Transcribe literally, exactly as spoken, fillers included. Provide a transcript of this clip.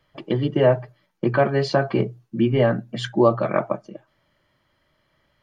egiteak ekar dezake bidean eskuak harrapatzea.